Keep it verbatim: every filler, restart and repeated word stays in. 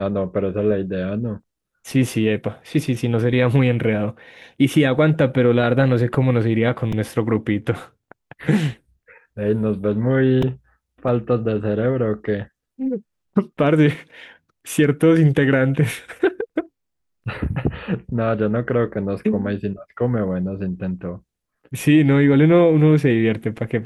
Ah, no, pero esa es la idea, ¿no? Sí, sí, epa. Sí, sí, sí, no sería muy enredado. Y sí aguanta, pero la verdad no sé cómo nos iría con nuestro grupito. Ey, ¿nos ves muy faltos de cerebro o qué? Par de ciertos integrantes. No, yo no creo que nos coma y si nos come, bueno, se intentó. Sí, no, igual uno, uno se divierte, ¿para qué?